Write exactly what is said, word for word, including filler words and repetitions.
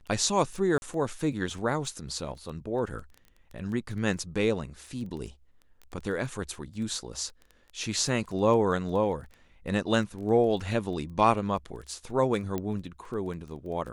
I saw three or four figures rouse themselves on board her and recommence bailing feebly, but their efforts were useless. She sank lower and lower, and at length rolled heavily bottom upwards, throwing her wounded crew into the water.